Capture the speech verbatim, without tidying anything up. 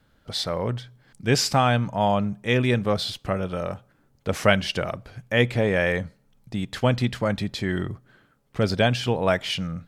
episode. This time on Alien versus. Predator, the French dub, aka the twenty twenty-two presidential election